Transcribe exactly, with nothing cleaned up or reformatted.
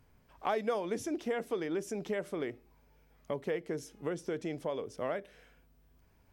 I know. Listen carefully. Listen carefully. Okay, because verse thirteen follows, all right?